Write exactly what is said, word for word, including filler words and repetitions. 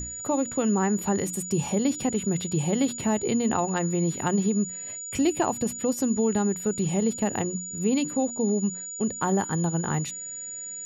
Korrektur in meinem Fall ist es die Helligkeit. Ich möchte die Helligkeit in den Augen ein wenig anheben. Klicke auf das Plus-Symbol, damit wird die Helligkeit ein wenig hochgehoben und alle anderen Einstellungen.